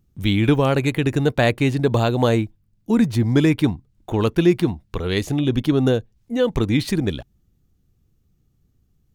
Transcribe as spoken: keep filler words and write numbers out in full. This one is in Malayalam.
വീട് വാടകയ്ക്കെടുക്കുന്ന പാക്കേജിന്റെ ഭാഗമായി ഒരു ജിമ്മിലേക്കും കുളത്തിലേക്കും പ്രവേശനം ലഭിക്കുമെന്ന് ഞാൻ പ്രതീക്ഷിച്ചിരുന്നില്ല.